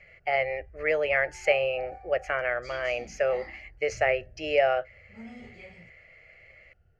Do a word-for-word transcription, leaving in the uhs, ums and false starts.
and really aren't saying what's on our mind. So this idea